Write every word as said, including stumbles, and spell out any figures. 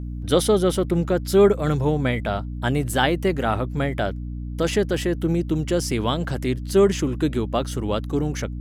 जसो जसो तुमकां चड अणभव मेळटा आनी जायते ग्राहक मेळटात, तशे तशे तुमी तुमच्या सेवांखातीर चड शुल्क घेवपाक सुरवात करूंक शकतात.